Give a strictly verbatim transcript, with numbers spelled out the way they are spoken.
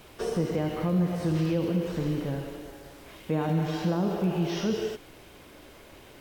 der komme zu mir und trinke. Wer an mich glaubt, wie die Schrift